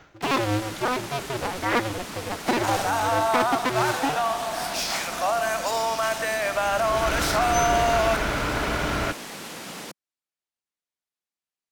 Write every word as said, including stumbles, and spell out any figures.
شیرخواره اومده برای شاد